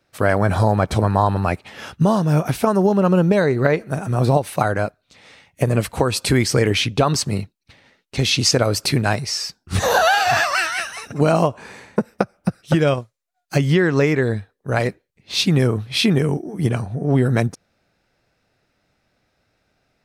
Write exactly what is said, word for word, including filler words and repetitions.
Right. I went home. I told my mom, I'm like, Mom, I, I found the woman I'm going to marry. Right. And I was all fired up. And then, of course, two weeks later, she dumps me because she said I was too nice. Well, you know, a year later, right, she knew, she knew, you know, we were meant to.